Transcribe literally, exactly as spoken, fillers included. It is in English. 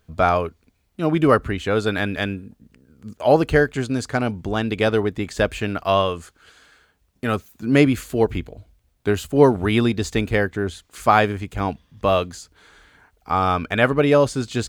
about, you know, we do our pre-shows, and, and, and all the characters in this kind of blend together with the exception of, you know, maybe four people. There's four really distinct characters, five if you count Bugs. Um, and everybody else is just